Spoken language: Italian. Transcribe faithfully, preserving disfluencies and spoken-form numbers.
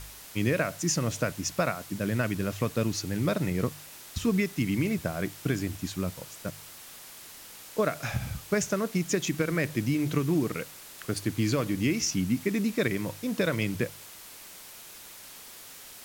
I razzi sono stati sparati dalle navi della flotta russa nel Mar Nero su obiettivi militari presenti sulla costa. Ora, questa notizia ci permette di introdurre questo episodio di Eisidi che dedicheremo interamente